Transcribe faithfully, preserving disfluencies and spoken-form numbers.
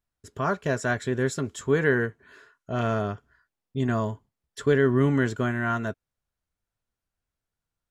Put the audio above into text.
this podcast, actually, there's some Twitter, uh, you know, Twitter rumors going around that